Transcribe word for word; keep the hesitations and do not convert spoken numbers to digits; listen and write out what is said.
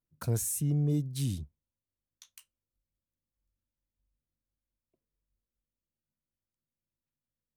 kan sí méjì.